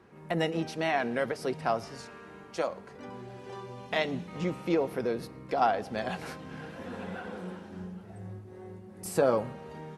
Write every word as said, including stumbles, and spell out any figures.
And then each man nervously tells his joke. And you feel for those guys, man. So